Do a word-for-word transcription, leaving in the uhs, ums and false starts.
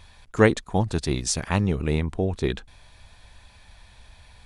Great quantities are annually imported.